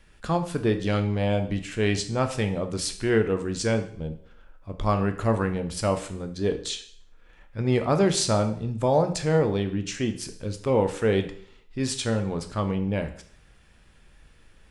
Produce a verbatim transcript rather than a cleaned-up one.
Confident young man betrays nothing of the spirit of resentment upon recovering himself from the ditch, and the other son involuntarily retreats as though afraid his turn was coming next.